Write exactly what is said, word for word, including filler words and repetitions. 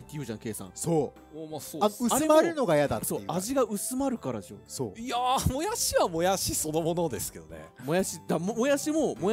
って言うじゃん、Kさん。そう。お、まあ、そう。あ、薄まるのが嫌だっていう。そう、味が薄まるからでしょ。そう。いやー、もやしはもやしそのものですけどね。もやしだ、もやしももや